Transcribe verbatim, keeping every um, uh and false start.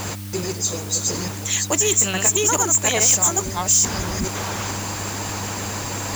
Удивительно, как много настоящего.